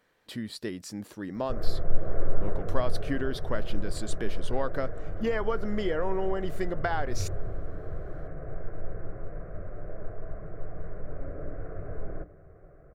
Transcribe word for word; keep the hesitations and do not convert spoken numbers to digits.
two states in three months. Local prosecutors questioned a suspicious orca. Yeah, it wasn't me. I don't know anything about it.